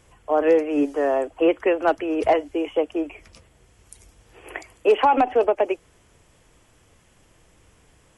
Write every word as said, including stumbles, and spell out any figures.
a rövid hétköznapi edzésekig. És harmadsorban pedig